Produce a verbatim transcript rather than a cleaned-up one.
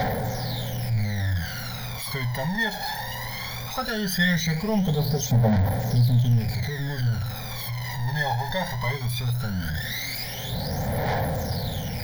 Там есть, хотя если еще кромка достаточно там три сантиметра, то можно в нее в руках и порезать все остальное.